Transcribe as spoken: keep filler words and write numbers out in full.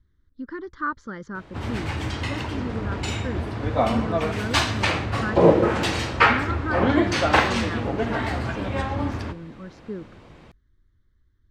You cut a top slice off the tree, just to get it off the fruit. 이거 안 먹나 봐. Or scoop.